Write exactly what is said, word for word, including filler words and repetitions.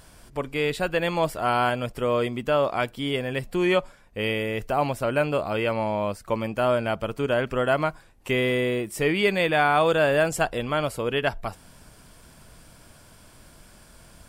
Porque ya tenemos a nuestro invitado aquí en el estudio. Eh, estábamos hablando, habíamos comentado en la apertura del programa que se viene la obra de danza En Manos Obreras.